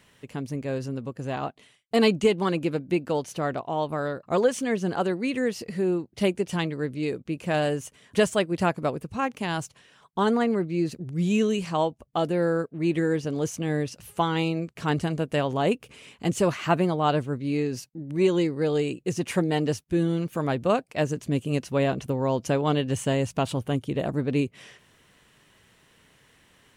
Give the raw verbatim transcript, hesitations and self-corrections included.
It comes and goes and the book is out. And I did want to give a big gold star to all of our, our listeners and other readers who take the time to review, because just like we talk about with the podcast, online reviews really help other readers and listeners find content that they'll like. And so having a lot of reviews really, really is a tremendous boon for my book as it's making its way out into the world. So I wanted to say a special thank you to everybody